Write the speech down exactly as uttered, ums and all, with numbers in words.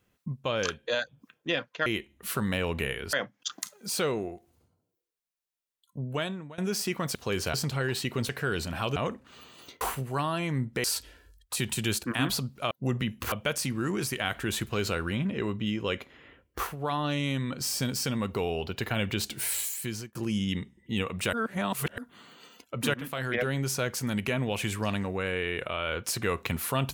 but yeah, yeah, for male gaze. Yeah. So when when the sequence plays out, this entire sequence occurs, and how the out prime base to to just mm-hmm. abs- uh, would be uh, Betsy Rue is the actress who plays Irene. It would be like prime cin- cinema gold to kind of just physically, you know, object her, objectify mm-hmm. her yep. during the sex, and then again while she's running away uh, to go confront